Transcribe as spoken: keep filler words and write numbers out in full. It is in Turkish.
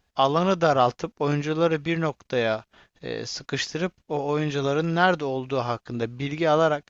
Alanı daraltıp oyuncuları bir noktaya e, sıkıştırıp o oyuncuların nerede olduğu hakkında bilgi alarak